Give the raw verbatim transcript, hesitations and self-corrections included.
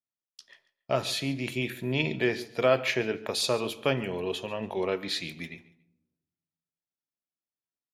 A Sidi Ifni le tracce del passato spagnolo sono ancora visibili.